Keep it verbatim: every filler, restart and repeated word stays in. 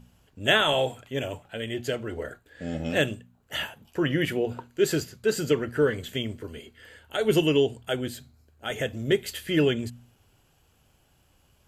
Now, you know, I mean, it's everywhere. Mm-hmm. And per usual, this is this is a recurring theme for me. I was a little, I was, I had mixed feelings